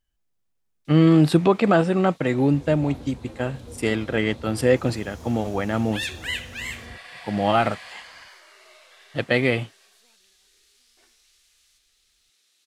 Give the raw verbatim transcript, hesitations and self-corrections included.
Mm, supongo que me va a hacer una pregunta muy típica si el reggaetón se debe considerar como buena música o como arte. Le pegué.